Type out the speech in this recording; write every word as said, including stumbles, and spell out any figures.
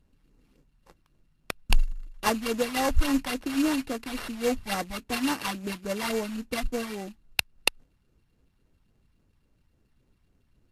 Agbledelawo ƒe ŋkeke nye ŋkeke si woƒo abɔta na agbledela wɔnuteƒewo.